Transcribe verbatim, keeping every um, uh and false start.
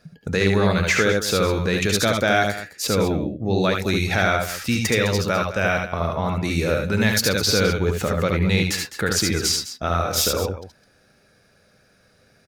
They were on a trip, so they just got back. So we'll likely have details about that uh, on the uh, the next episode with our buddy Nate Garcias. Uh, so